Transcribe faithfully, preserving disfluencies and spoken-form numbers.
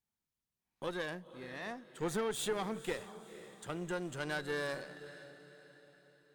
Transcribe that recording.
어제 예. 조세호 씨와 함께 전전전야제